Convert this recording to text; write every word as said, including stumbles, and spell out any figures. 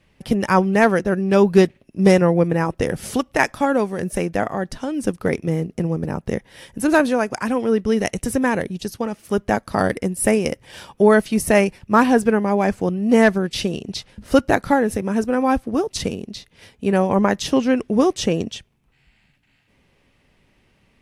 can, I'll never, there are no good men or women out there. Flip that card over and say there are tons of great men and women out there. And sometimes you're like, well, I don't really believe that. It doesn't matter. You just want to flip that card and say it. Or if you say, my husband or my wife will never change, flip that card and say, my husband or my wife will change, you know, or my children will change.